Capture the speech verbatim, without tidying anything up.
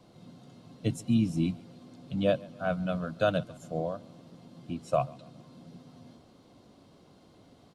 It's easy, and yet I've never done it before, he thought.